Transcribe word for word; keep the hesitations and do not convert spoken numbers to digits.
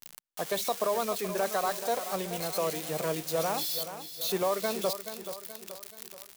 Aquesta prova no tindrà caràcter eliminatori i es realitzarà si l'òrgan